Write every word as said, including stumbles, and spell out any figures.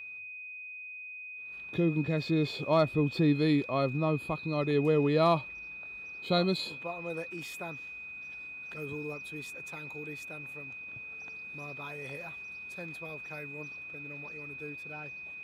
Kugan Cassius, I F L T V. I have no fucking idea where we are. Seamus? The bottom of the East Stand. Goes all the way up to East, a town called East Stand from Marbella here. ten, twelve K run, depending on what you want to do today.